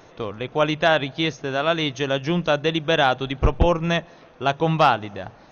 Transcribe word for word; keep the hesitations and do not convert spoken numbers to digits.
le qualità richieste dalla legge, la Giunta ha deliberato di proporne la convalida.